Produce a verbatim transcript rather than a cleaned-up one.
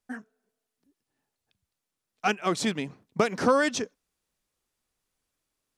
oh, excuse me, but encourage